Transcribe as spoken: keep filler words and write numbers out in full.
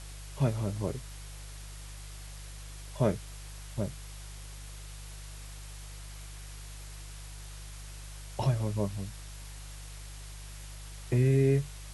はいはいはい。はい。はい。はいはいはいはい。ええ